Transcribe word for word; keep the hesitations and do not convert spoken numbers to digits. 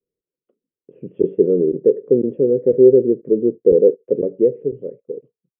Successivamente comincia una carriera di produttore per la Geffen Records.